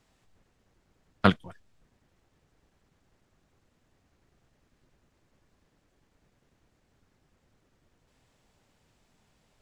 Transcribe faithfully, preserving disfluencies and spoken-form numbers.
tal cual.